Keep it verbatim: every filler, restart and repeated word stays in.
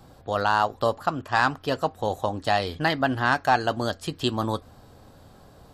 ปัวลาวตอบคำถามเกี่ยวกับข้อข้องใจในปัญหาการละเมิดสิทธิมนุษย์